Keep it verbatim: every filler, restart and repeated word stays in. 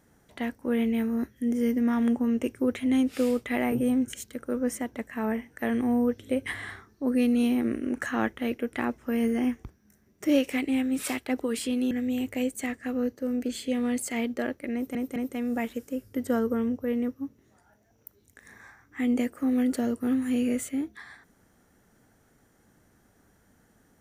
টা করে নেব। যেহেতু মাম ঘুম থেকে উঠে নাই, তো ওঠার আগে আমি চেষ্টা করবো চাটা খাওয়ার, কারণ ও উঠলে ওকে নিয়ে খাওয়াটা একটু টাফ হয়ে যায়। তো এখানে আমি চাটা বসিয়ে নিই। আমি একাই চা খাবো, তো বেশি আমার চায়ের দরকার নেই। তাই তাই তাই আমি বাটিতে একটু জল গরম করে নেব। আর দেখো আমার জল গরম হয়ে গেছে।